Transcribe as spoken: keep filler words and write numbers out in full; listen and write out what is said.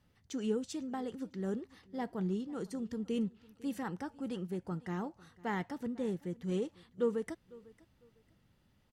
chủ yếu trên ba lĩnh vực lớn là quản lý nội dung thông tin, vi phạm các quy định về quảng cáo và các vấn đề về thuế đối với các